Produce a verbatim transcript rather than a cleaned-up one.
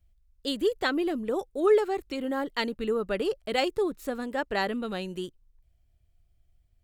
ఇది తమిళంలో ఊళ్లవర్ తిరునాల్ అని పిలువబడే రైతు ఉత్సవంగా ప్రారంభమైంది.